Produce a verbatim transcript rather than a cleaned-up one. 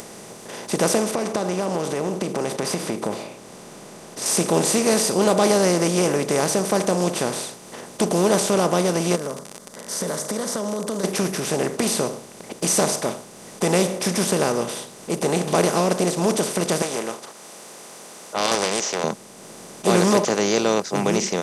Si te hacen falta, digamos, de un tipo en específico, si consigues una valla de, de hielo y te hacen falta muchas, tú con una sola valla de hielo se las tiras a un montón de chuchus en el piso y zasca, tenéis chuchus helados y tenéis varias, ahora tienes muchas flechas de hielo. Ah, oh, buenísimo. Oh, las flechas de hielo son buenísimas.